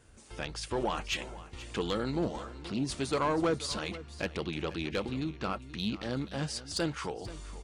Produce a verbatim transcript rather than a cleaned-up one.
Thanks for watching. To learn more, please visit our website at w w w dot b m s central